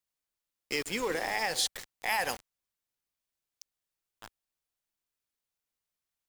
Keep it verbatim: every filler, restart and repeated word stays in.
If you were to ask Adam,